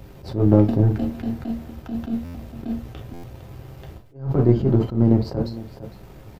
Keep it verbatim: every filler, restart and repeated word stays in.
सो डालते हैं। यहाँ पर देखिए दोस्तों मैंने सर्च